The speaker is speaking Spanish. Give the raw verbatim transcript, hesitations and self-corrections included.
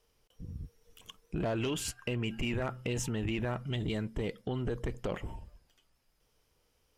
La luz emitida es medida mediante un detector.